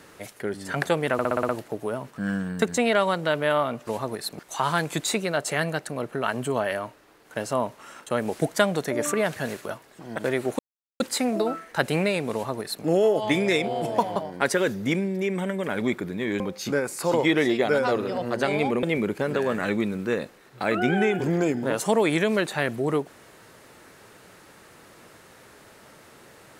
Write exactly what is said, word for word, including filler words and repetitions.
그 장점이라고 보고요. 음. 특징이라고 한다면 로 하고 있습니다. 과한 규칙이나 제한 같은 걸 별로 안 좋아해요. 그래서 저희 뭐 복장도 되게 프리한 편이고요. 음. 그리고 호칭도 다 닉네임으로 하고 있습니다. 오, 닉네임? 오. 아 제가 님님 하는 건 알고 있거든요. 요즘 뭐 지, 네, 직위를 얘기 안 네. 한다고 그러더라고요. 과장님, 그런님 이렇게 한다고는 네. 알고 있는데 아예 닉네임 닉네임 네, 서로 이름을 잘 모르고